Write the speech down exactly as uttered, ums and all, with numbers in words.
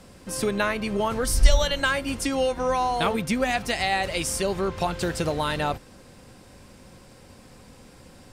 to a ninety-one. We're still at a ninety-two overall. Now, we do have to add a silver punter to the lineup.